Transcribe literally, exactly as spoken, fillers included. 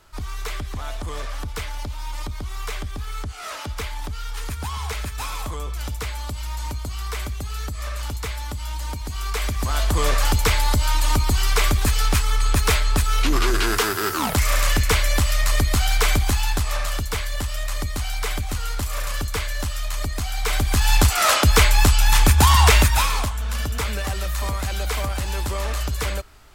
My crew. My crew. My crew. I'm the elephant, elephant in the room.